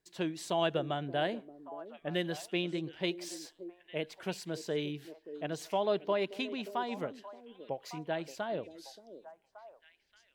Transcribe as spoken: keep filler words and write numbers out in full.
to Cyber Monday, and then the spending peaks at Christmas Eve, and is followed by a Kiwi favourite, Boxing Day sales.